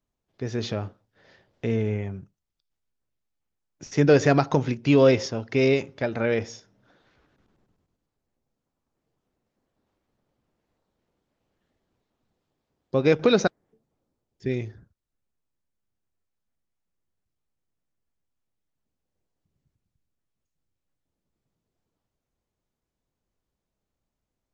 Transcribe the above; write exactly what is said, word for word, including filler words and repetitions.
qué sé yo. Eh, Siento que sea más conflictivo eso que, que al revés. Porque después los... Sí,